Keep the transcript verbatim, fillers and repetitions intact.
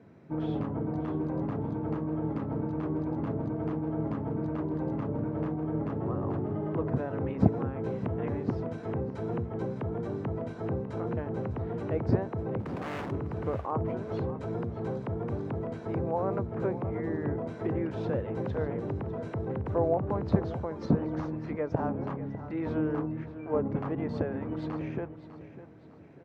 Wow, look at that amazing lag. Anyways. Okay. Exit. Go to options. You want to put your video settings, alright? For one point six point six, if you guys have it, these are what the video settings should